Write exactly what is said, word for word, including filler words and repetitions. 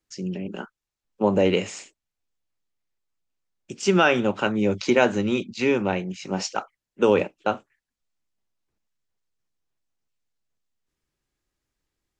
しれないな。問題です。いちまいの紙を切らずにじゅうまいにしました。どうやった？